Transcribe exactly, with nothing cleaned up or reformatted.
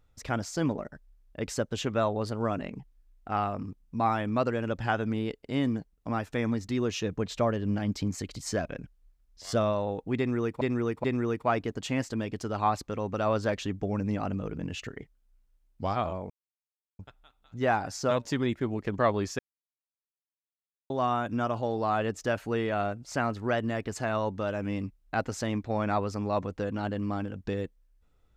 It's kind of similar, except the Chevelle wasn't running. Um, my mother ended up having me in my family's dealership, which started in nineteen sixty-seven. So we didn't really, didn't really, didn't really quite get the chance to make it to the hospital, but I was actually born in the automotive industry. Wow. So, yeah. So not too many people can probably say a lot, not a whole lot. It's definitely, uh, sounds redneck as hell, but I mean, at the same point, I was in love with it and I didn't mind it a bit.